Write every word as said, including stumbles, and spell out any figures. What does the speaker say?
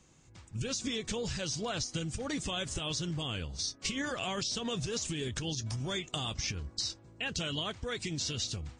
This vehicle has less than forty-five thousand miles. Here are some of this vehicle's great options: anti-lock braking system,